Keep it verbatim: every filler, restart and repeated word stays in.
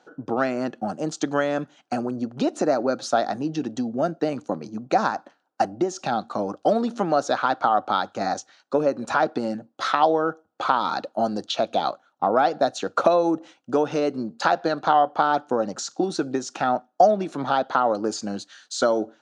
brand on Instagram. And when you get to that website, I need you to do one thing for me. You got a discount code only from us at High Power Podcast. Go ahead and type in PowerPod on the checkout. All right, that's your code. Go ahead and type in PowerPod for an exclusive discount only from High Power listeners. So